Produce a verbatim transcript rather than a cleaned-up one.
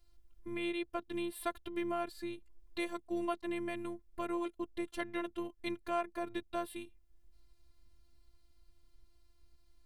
ਮੇਰੀ ਪਤਨੀ ਸਖ਼ਤ ਬਿਮਾਰ ਸੀ ਤੇ ਹਕੂਮਤ ਨੇ ਮੈਨੂੰ ਪੈਰੋਲ ਉੱਤੇ ਛੱਡਣ ਤੋਂ ਇਨਕਾਰ ਕਰ ਦਿੱਤਾ ਸੀ।